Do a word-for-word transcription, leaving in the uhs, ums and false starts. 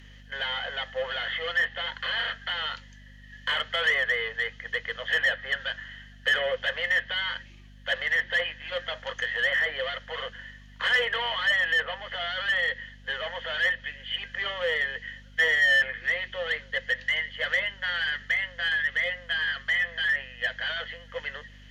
la, la población está harta, harta de, de, de, de que no se le atienda, pero también está, también está idiota porque se deja llevar por, ay no, ay, les vamos a dar, les vamos a dar el principio del, del grito de independencia, vengan, vengan, vengan, vengan, y a cada cinco minutos